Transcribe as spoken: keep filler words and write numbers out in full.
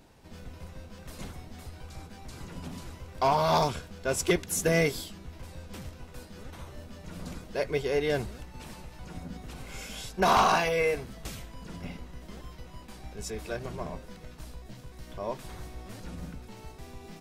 Ach, das gibt's nicht. Leck mich, Alien. Nein! Das sehe ich gleich nochmal auf. Drauf.